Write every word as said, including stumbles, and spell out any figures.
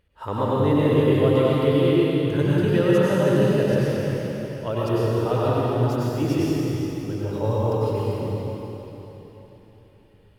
हम अपने नए प्रोजेक्ट के लिए धन की व्यवस्था नहीं कर सकते और इस दुर्भाग्यपूर्ण स्थिति से मैं बहुत दुखी हूँ।